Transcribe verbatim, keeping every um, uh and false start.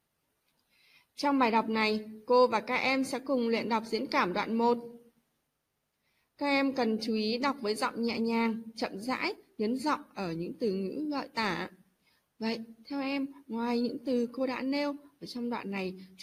Trong bài đọc này, cô và các em sẽ cùng luyện đọc diễn cảm đoạn một. Các em cần chú ý đọc với giọng nhẹ nhàng, chậm rãi, nhấn giọng ở những từ ngữ gợi tả. Vậy, theo em, ngoài những từ cô đã nêu, ở trong đoạn này,